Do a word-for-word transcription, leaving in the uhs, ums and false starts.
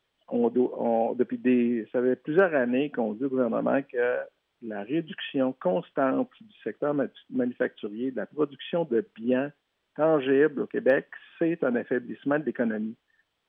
on, on, depuis des, ça fait plusieurs années qu'on dit au gouvernement que la réduction constante du secteur manufacturier, de la production de biens tangibles au Québec, c'est un affaiblissement de l'économie.